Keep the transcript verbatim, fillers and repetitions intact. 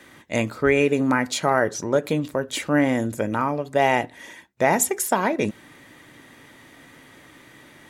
and creating my charts, looking for trends and all of that, that's exciting.